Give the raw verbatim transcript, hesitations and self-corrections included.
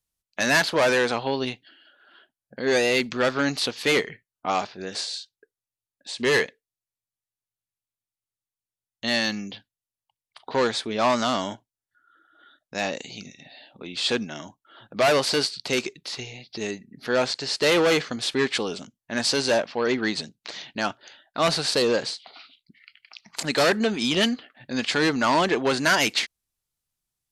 And that's why there's a holy, a reverence of fear off of this spirit. And of course, we all know that he, well, you should know. The Bible says to take to, to for us to stay away from spiritualism, and it says that for a reason. Now, I'll also say this: the Garden of Eden and the Tree of Knowledge, it was not a tree.